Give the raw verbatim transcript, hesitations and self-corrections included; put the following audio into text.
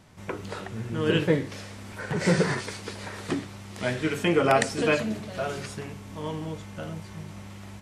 No, I didn't. Right, do the finger, lads. Is that balancing? Almost balancing.